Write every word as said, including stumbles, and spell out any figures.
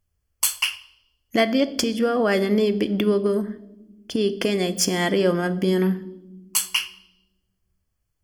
Ladit ticwa owaco ni dwogo ki i Kenya i ceng aryo mabino.